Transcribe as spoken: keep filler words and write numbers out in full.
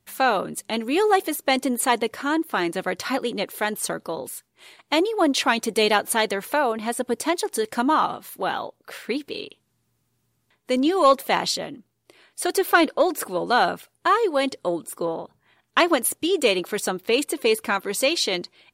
phones, and real life is spent inside the confines of our tightly knit friend circles. Anyone trying to date outside their phone has the potential to come off, well, creepy. The new old-fashioned. So to find old-school love, I went old school. I went speed dating for some face-to-face conversation